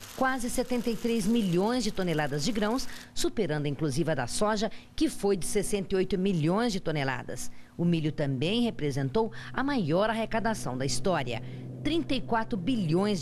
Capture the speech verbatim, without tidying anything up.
Quase setenta e três milhões de toneladas de grãos, superando inclusive a da soja, que foi de sessenta e oito milhões de toneladas. O milho também representou a maior arrecadação da história, trinta e quatro bilhões